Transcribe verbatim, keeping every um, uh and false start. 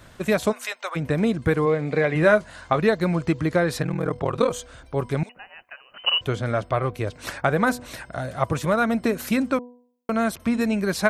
Decía, son ciento veinte mil, pero en realidad habría que multiplicar ese número por dos, porque muchos en las parroquias. Además, aproximadamente ciento personas piden ingresar